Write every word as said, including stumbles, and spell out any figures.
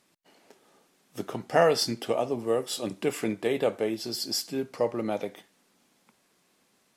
The comparison to other works on different databases is still problematic.